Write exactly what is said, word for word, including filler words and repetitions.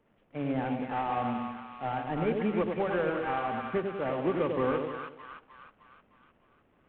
and um, uh, an A P reporter, uh, Chris uh, Wigglesworth,